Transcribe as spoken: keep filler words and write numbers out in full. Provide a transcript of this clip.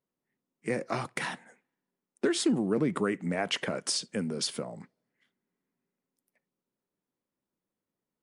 Yeah. Oh, God. There's some really great match cuts in this film.